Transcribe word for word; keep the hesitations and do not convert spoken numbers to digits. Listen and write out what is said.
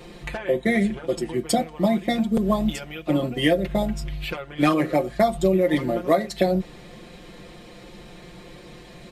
Okay, but if you tap my hand with one, and on the other hand, now I have half dollar in my right hand,